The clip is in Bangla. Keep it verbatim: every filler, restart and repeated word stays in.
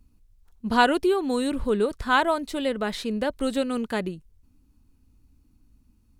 ভারতীয় ময়ূর হল থার অঞ্চলের বাসিন্দা প্রজননকারী।